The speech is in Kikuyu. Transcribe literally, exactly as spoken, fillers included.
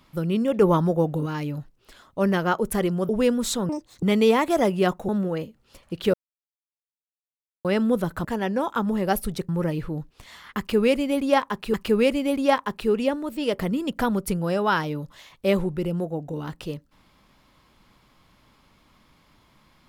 thoni nĩ ũndũ wa mũgongo wayo. Onaga ũtarĩ wĩ mũcongi na nĩ yageragia kũmwe ikĩo we mũthaka kana no amũhe gacunjĩ mũraihu. Akĩwĩrirĩria akĩwĩrirĩria akĩũria mũthige kanini ka mũting'oe wayo ehumbĩre mũgongo wake.